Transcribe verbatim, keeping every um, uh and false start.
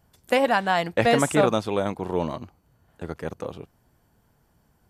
Tehdään näin. Ehkä Pesso. Mä kirjoitan sulle jonkun runon, joka kertoo sun